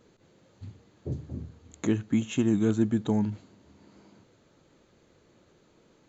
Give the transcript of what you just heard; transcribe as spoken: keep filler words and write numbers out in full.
кирпич или газобетон